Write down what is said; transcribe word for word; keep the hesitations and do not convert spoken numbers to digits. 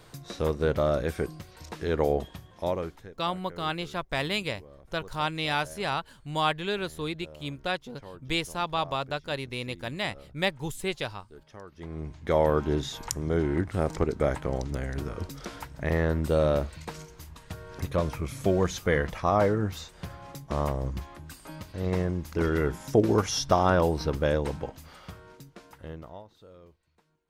so that uh, if it it'll auto tip. कम्म मकाने शा पैह्‌लें गै तरखानै आसेआ माड्यूलर रसोई दी कीमता च बेस्हाबा बाद्धा करी देने कन्नै में गुस्से च हा। The charging guard is removed. I put it back on there though, and uh, it comes with four spare tires, um, and there are four styles available, and also.